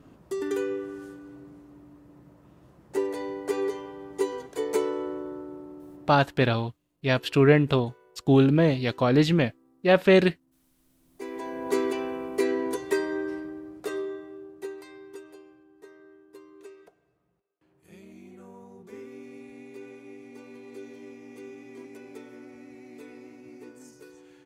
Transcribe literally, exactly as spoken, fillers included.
path पे रहो, या आप स्टूडेंट हो स्कूल में या कॉलेज में, या फिर